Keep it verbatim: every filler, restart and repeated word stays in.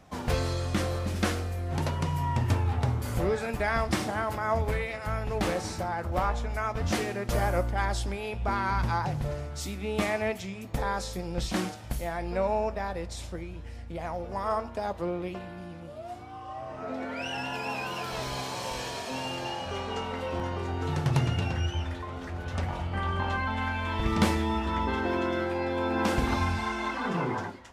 Cruising downtown my way on the west side, watching all the chitter chatter pass me by. See the energy pass in the streets, yeah, I know that it's free, yeah, I want that relief.